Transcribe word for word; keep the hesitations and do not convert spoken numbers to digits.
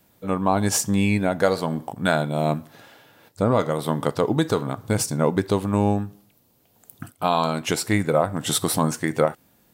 normálně sní na garzonku. Ne, na... To nebyla garzonka, to je ubytovna. Jasně, na ubytovnu a českých drah, na československých drah.